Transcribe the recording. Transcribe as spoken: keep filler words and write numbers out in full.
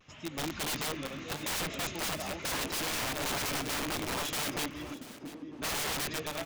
બંધ કરી છે